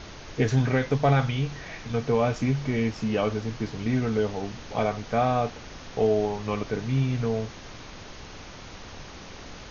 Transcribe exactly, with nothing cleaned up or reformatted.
Es un reto para mí, no te voy a decir que si a veces empiezo un libro, lo dejo a la mitad o no lo termino.